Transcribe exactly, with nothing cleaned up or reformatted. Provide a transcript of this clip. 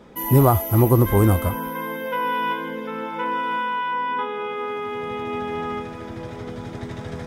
നീ വാ, നമുക്കൊന്ന് പോയി നോക്കാം.